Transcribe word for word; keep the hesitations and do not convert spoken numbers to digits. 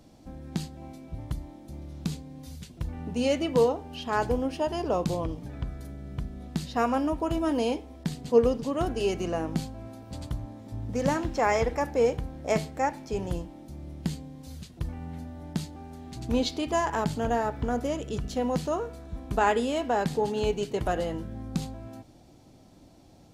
দিয়ে দিব স্বাদ অনুসারে লবণ, সামান্য পরিমাণে হলুদ গুঁড়ো দিয়ে দিলাম, দিলাম চায়ের কাপে এক কাপ চিনি। মিষ্টিটা আপনারা আপনাদের ইচ্ছে মতো বাড়িয়ে বা কমিয়ে দিতে পারেন।